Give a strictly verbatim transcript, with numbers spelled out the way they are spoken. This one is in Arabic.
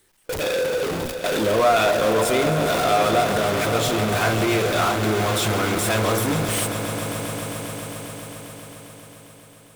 اللي هو هو فين؟ آه لا ده ما حضرش الامتحان دي، عنده ماتش مهم، فاهم قصدي؟